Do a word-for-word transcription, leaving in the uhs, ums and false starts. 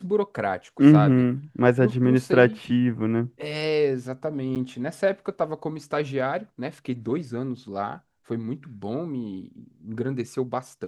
burocrático, sabe? Uhum. Mais Eu cursei. administrativo, né? É, exatamente. Nessa época eu estava como estagiário, né? Fiquei dois anos lá. Foi muito bom, me engrandeceu bastante.